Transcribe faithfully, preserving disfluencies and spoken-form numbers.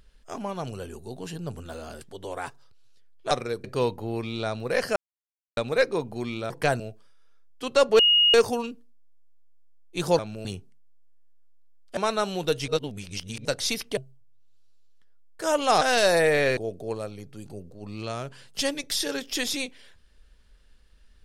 Άμα να μου λέει ο κόκκος, δεν μπορεί να κάνεις από τώρα. Ρε κοκκούλα μου, ρε χα μου, ρε κοκκούλα κάνει μου. Τούτα που έχουν η χώρα μου. Εμάνα μου τα τσίκα του πήγες, τα ξύθια. Καλά, ε, κοκκούλα λέει του η κοκκούλα. Και αν ήξερες και εσύ